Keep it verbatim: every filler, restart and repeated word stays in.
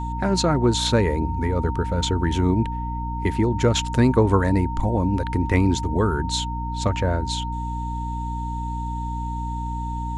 As I was saying, the other professor resumed, if you'll just think over any poem that contains the words, such as,